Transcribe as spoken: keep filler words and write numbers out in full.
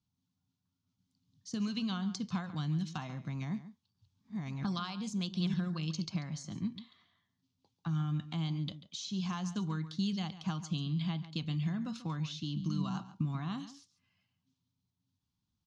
So moving on to part one, the Firebringer. Alide is making her way to Terrasen, um, and she has the word key that Kaltain had given her before she blew up Morath.